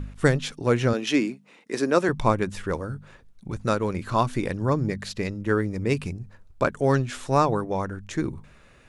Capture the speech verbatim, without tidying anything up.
French La Jongie is another potted thriller with not only coffee and rum mixed in during the making, but orange flower water too.